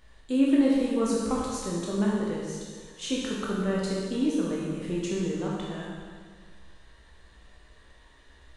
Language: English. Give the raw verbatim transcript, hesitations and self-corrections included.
Even if he was a Protestant or Methodist, she could convert him easily if he truly loved her.